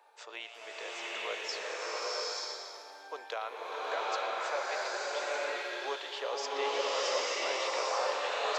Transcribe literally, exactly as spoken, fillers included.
Frieden mit der Situation. Und dann, ganz unvermittelt, wurde ich aus dem, was auf mich gerade